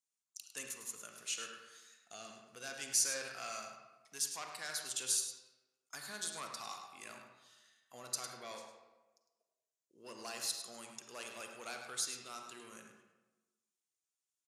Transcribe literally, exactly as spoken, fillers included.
thankful for them for sure. Um, but that being said, uh, this podcast was just, I kind of just want to talk, you know. I want to talk about what life's going through, like like what I personally have gone through, and